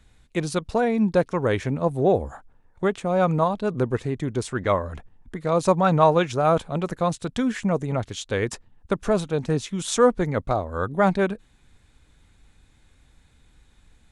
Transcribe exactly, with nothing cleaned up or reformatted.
It is a plain declaration of war, which I am not at liberty to disregard, because of my knowledge that, under the Constitution of the United States, the President is usurping a power granted